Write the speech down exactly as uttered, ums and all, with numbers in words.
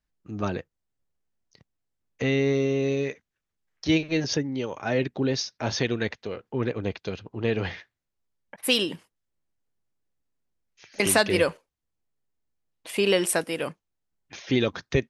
Vale. Eh, ¿quién enseñó a Hércules a ser un Héctor? Un, un Héctor, un héroe. Phil, el ¿Phil qué? sátiro. Phil el sátiro. Filoctetes.